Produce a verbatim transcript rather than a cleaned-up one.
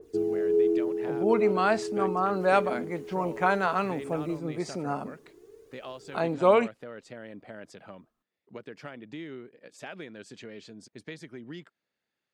Obwohl die meisten normalen Werbeagenturen keine Ahnung von diesem Wissen haben. Ein solch